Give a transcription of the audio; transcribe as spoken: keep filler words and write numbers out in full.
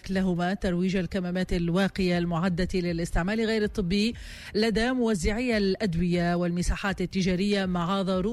لهما ترويج الكمامات الواقية المعدة للاستعمال غير الطبي لدى موزعي الأدوية والمساحات التجارية مع ضرورة